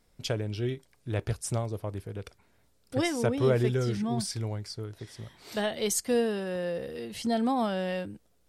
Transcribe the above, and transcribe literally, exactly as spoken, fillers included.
challenger la pertinence de faire des feuilles de temps. Oui, ça oui, peut aller là aussi loin que ça, effectivement. Ben, est-ce que, euh, finalement, euh,